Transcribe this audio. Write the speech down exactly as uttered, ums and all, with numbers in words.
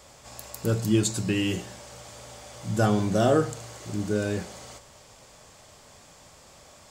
that used to be down there in the